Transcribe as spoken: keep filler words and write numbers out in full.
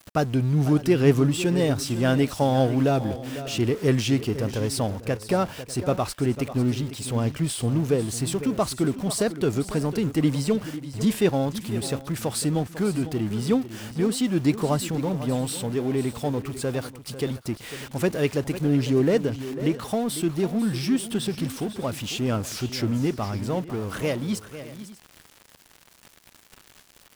Pas de nouveauté révolutionnaire. S'il y a un écran enroulable chez les L G qui est intéressant en quatre K, c'est pas parce que les technologies qui sont incluses sont nouvelles, c'est surtout parce que le concept veut présenter une télévision différente qui ne sert plus forcément que de télévision, mais aussi de décoration d'ambiance sans dérouler l'écran dans toute sa verticalité. En fait, avec la technologie O L E D, l'écran se déroule juste ce qu'il faut pour afficher un feu de cheminée par exemple réaliste.